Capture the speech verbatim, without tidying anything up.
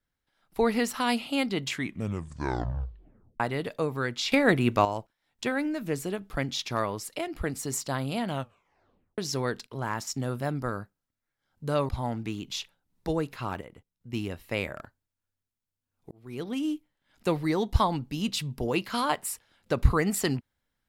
for his high-handed treatment of them over a charity ball during the visit of Prince Charles and Princess Diana resort last November. Though Palm Beach boycotted the affair. Really? The real Palm Beach boycotts the Prince and